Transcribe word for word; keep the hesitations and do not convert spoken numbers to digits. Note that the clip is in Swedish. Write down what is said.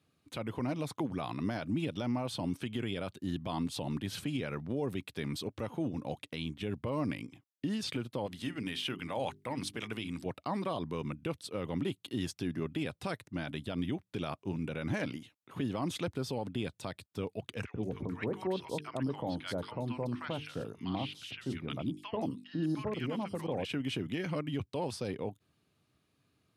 Traditionella skolan med medlemmar som figurerat i band som Dysphere, War Victims, Operation och Anger Burning. I slutet av juni tjugoarton spelade vi in vårt andra album Dödsögonblick i Studio D-takt med Janne Juttila under en helg. Skivan släpptes av D-takt och Open Records och amerikanska Compton Crasher mars tjugonitton. I början av februari tjugohundratjugo hörde Jutta av sig och